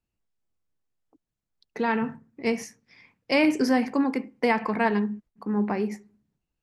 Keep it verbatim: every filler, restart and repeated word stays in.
Claro, es, es, o sea, es como que te acorralan como país.